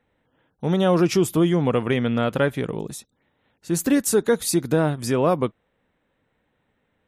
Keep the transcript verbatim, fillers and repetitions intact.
У меня уже чувство юмора временно атрофировалось. Сестрица, как всегда, взяла бы